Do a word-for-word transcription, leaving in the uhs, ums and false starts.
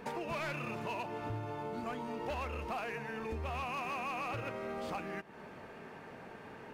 Tuerto, no importa el lugar. Sal